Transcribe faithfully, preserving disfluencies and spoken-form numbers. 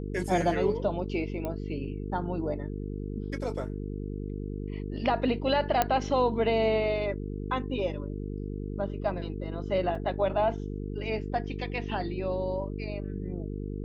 ¿En La verdad me serio? gustó muchísimo, sí, está muy buena. ¿Qué trata? La película trata sobre antihéroes, básicamente. No sé, la- ¿te acuerdas? Esta chica que salió en